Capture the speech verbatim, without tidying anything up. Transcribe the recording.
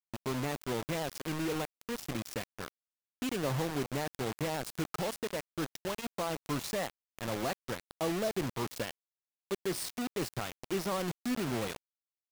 for natural gas in the electricity sector. Heating a home with natural gas could cost an extra twenty-five percent and electric eleven percent. But the steepest hike is on heating oil.